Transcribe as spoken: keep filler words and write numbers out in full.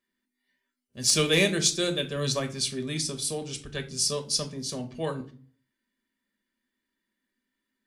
And so they understood that there was like this release of soldiers protected so, something so important.